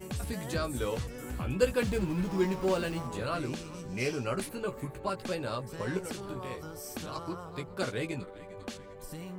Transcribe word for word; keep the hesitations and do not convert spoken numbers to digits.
Traffic jam లో అందరికంటే ముందుకు వెళ్ళిపోవాలని జనాలు నేను నడుస్తున్న ఫుట్పాత్ పైన బళ్ళు నడుపుతుంటే నాకు తిక్క రేగింది.